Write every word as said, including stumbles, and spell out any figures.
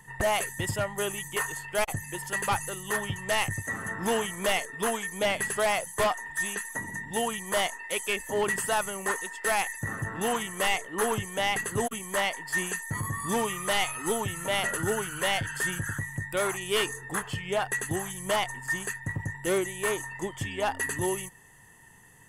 back, bitch, I'm really getting strapped. Bitch, I'm about to Louis Mac. Louis Mac, Louis Mac, strap up, G. Louis Mac, A K forty-seven with the strap. Louis Mac, Louis Mac, Louis Mac, G. Louis Mac, Louis Mac, Louis Mac, G. thirty-eight, Gucci up, Louis Mac, G. thirty-eight, Gucci up, Louis